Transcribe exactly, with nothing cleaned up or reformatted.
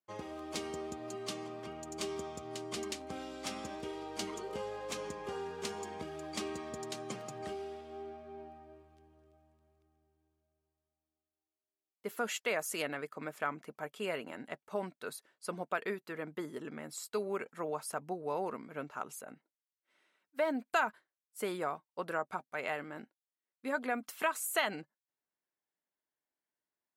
Det första jag ser när vi kommer fram till parkeringen är Pontus som hoppar ut ur en bil med en stor rosa boaorm runt halsen. Vänta, säger jag och drar pappa i ärmen. Vi har glömt frassen!